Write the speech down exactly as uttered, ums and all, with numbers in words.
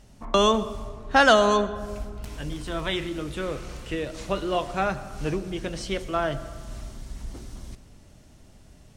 Hello. Hello. Anh đi cho vay đi lâu chưa? Kìa, hot lock ha. Nó rút đi cái nó xếp lại.